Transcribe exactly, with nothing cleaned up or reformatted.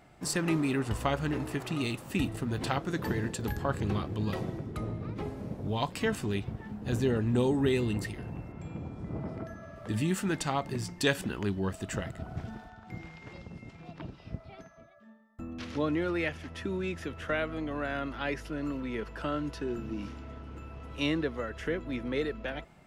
seventy meters or five hundred fifty-eight feet from the top of the crater to the parking lot below. Walk carefully, as there are no railings here. The view from the top is definitely worth the trek. Well, nearly after two weeks of traveling around Iceland, we have come to the end of our trip. We've made it back